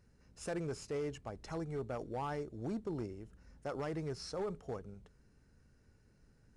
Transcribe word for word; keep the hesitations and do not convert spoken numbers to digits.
setting the stage by telling you about why we believe that writing is so important